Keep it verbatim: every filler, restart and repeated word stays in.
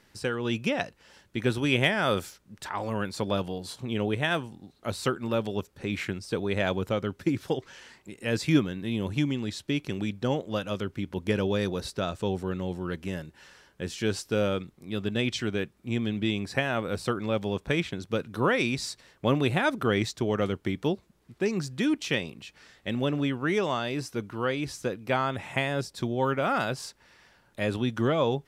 necessarily get, because we have tolerance levels. You know, we have a certain level of patience that we have with other people as human. You know, humanly speaking, we don't let other people get away with stuff over and over again. It's just, uh, you know, the nature that human beings have a certain level of patience. But grace, when we have grace toward other people, things do change. And when we realize the grace that God has toward us as we grow,